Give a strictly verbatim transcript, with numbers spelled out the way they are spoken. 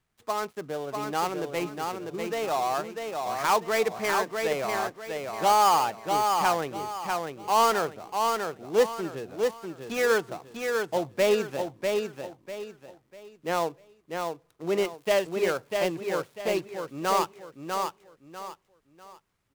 responsibility, not on the basis not on the who they are, who they are, or how great a parent they are. God, God is telling you, telling you, honor them, honor them, listen to them, listen to them, hear them, hear them, obey them, obey them. Now, now, when it says here, and forsake not, not, not.